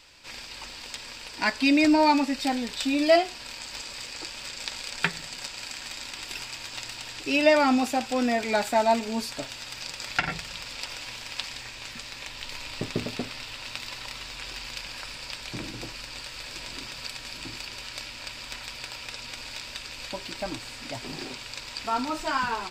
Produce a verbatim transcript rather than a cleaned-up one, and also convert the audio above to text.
Aquí mismo vamos a echarle el chile. Y le vamos a poner la sal al gusto. Un poquito más, ya. Vamos a